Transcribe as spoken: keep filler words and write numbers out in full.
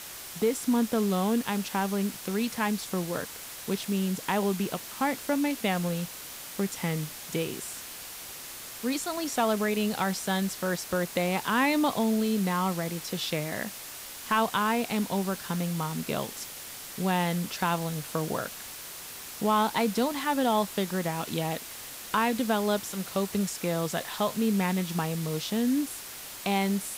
This month alone, I'm traveling three times for work, which means I will be apart from my family for ten days. Recently celebrating our son's first birthday, I'm only now ready to share how I am overcoming mom guilt when traveling for work. While I don't have it all figured out yet, I've developed some coping skills that help me manage my emotions and